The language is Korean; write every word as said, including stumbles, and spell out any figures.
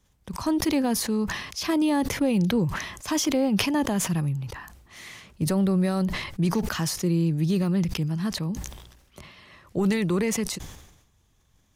또 컨트리 가수 샤니아 트웨인도 사실은 캐나다 사람입니다. 이 정도면 미국 가수들이 위기감을 느낄만 하죠. 오늘 노래새 주...